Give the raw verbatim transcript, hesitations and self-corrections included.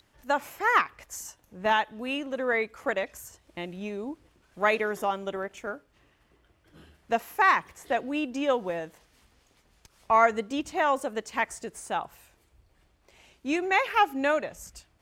The facts that we literary critics, and you, writers on literature, the facts that we deal with are the details of the text itself. You may have noticed